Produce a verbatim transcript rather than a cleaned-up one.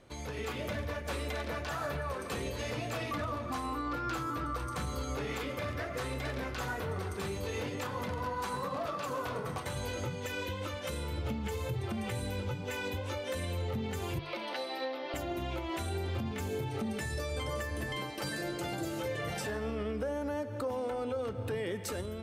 ചന്ദന കോലത്തെ